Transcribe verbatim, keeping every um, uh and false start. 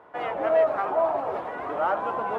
এখানে রাজগত